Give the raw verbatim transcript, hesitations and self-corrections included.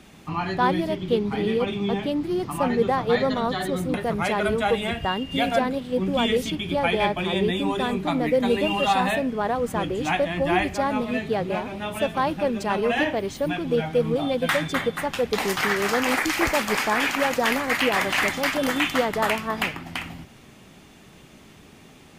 कार्यरत केंद्रीय अकेंद्रीय संविदा एवं आउटसोर्सिंग कर्मचारियों को भुगतान किए जाने हेतु आदेशित किया गया था, लेकिन कानपुर नगर निगम प्रशासन द्वारा उस आदेश पर कोई विचार नहीं किया गया। सफाई कर्मचारियों के परिश्रम को देखते हुए मेडिकल चिकित्सा प्रतिपूर्ति एवं ईसीसी का भुगतान किया जाना अति आवश्यक है, जो नहीं किया जा रहा है।